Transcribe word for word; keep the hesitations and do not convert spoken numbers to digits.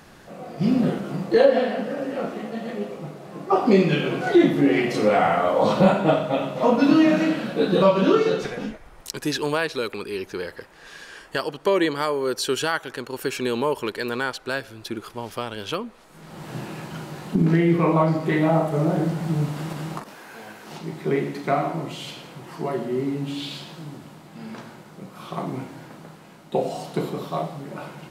Hinder? Ja, ja, ja. Wat minder doen? Je weet wel. Wat bedoel je? Wat bedoel je? Het is onwijs leuk om met Erik te werken. Ja, op het podium houden we het zo zakelijk en professioneel mogelijk. En daarnaast blijven we natuurlijk gewoon vader en zoon. Mega lang theater, hè. De kleedkamers, foyers, gangen, tochtige gangen, ja.